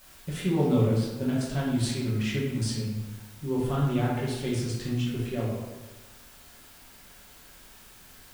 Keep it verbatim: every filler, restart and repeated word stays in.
If you will notice, the next time you see them shooting the scene, you will find the actors' faces tinged with yellow.